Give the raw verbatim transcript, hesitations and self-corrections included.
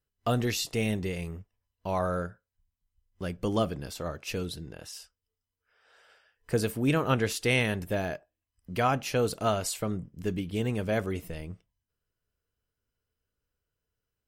understanding our like belovedness or our chosenness. Because if we don't understand that God chose us from the beginning of everything,